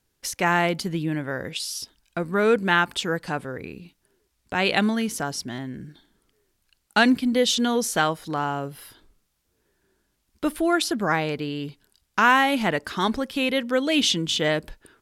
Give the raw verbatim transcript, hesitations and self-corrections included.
Guide to the Universe, A Roadmap to Recovery by Emily Sussman. Unconditional Self-Love. Before sobriety, I had a complicated relationship